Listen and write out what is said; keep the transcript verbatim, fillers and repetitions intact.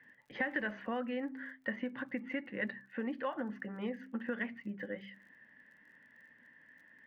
Ich halte das Vorgehen, das hier praktiziert wird, für nicht ordnungsgemäß und für rechtswidrig.